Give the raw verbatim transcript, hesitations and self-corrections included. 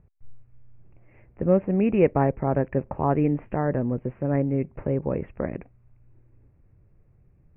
The most immediate byproduct of Claudine's stardom was a semi-nude Playboy spread.